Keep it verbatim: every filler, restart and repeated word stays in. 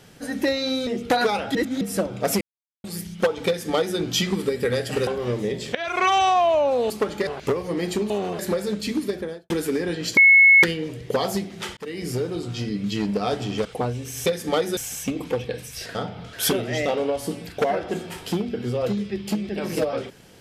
E tem... Cara, assim, os podcasts mais antigos da internet brasileira, provavelmente. Errou! Os podcasts, provavelmente um dos podcasts mais antigos da internet brasileira. A gente tem quase três anos de, de idade já. Quase mais cinco podcasts. Ah? Sim, a gente é... tá no nosso quarto, quinto episódio. Quinto, quinto episódio.